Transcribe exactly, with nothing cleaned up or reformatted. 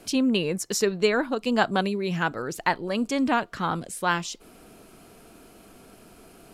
team needs, so they're hooking up money rehabbers at linkedin.com slash